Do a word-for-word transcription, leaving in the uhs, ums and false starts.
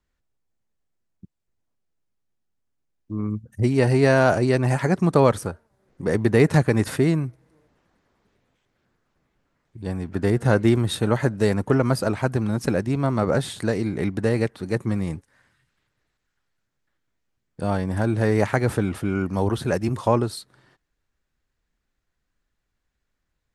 مم، هي هي يعني هي حاجات متوارثة. ب- بدايتها كانت فين؟ يعني بدايتها دي مش الواحد ده، يعني كل ما اسأل حد من الناس القديمة ما بقاش لاقي ال- البداية جت جت منين. اه يعني هل هي حاجة في ال- في الموروث القديم خالص؟